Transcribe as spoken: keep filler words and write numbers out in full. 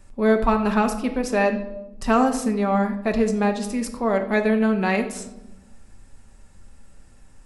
Whereupon the housekeeper said, "Tell us, Señor, at his Majesty's court are there no knights?"